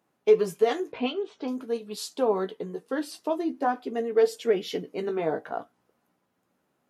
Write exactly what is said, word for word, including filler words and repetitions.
It was then painstakingly restored in the first fully documented restoration in America.